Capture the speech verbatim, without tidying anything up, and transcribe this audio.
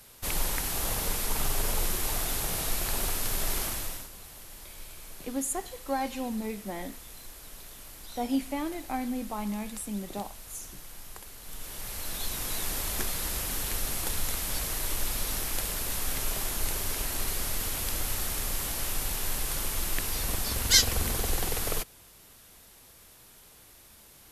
It was such a gradual movement that he found it only by noticing the dots.